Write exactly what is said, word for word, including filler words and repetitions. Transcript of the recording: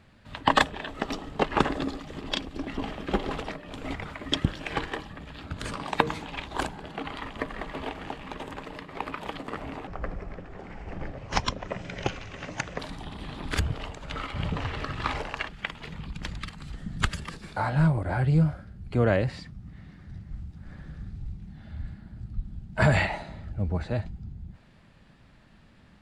Ala, horario. ¿Qué hora es? A ver, no puede ser.